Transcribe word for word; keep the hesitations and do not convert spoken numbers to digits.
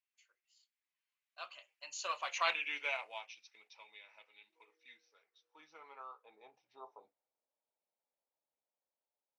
trees. Okay, and so if I try to do that, watch, it's going to tell me I haven't input a few things. Please enter an integer from